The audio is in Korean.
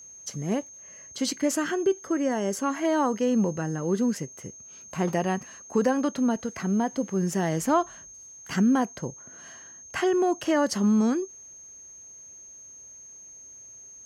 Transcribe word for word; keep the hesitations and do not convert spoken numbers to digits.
진액, 주식회사 한빛코리아에서 헤어 어게인 모발라 오 종 세트, 달달한 고당도 토마토 단마토 본사에서 단마토, 탈모 케어 전문